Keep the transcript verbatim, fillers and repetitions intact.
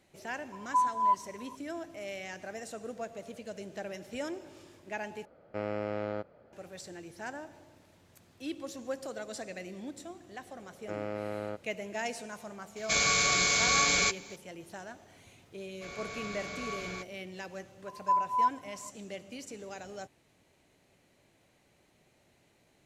Más aún el servicio eh, a través de esos grupos específicos de intervención, garantizar profesionalizada y, por supuesto, otra cosa que pedís mucho, la formación, que tengáis una formación actualizada y especializada, eh, porque invertir en, en la, vuestra preparación es invertir, sin lugar a dudas.